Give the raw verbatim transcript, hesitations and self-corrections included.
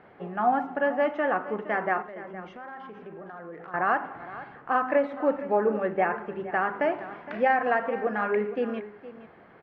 Din nouăsprezece, la Curtea de Apel Timișoara și Tribunalul Arad, a crescut volumul de activitate, iar la Tribunalul Timișoara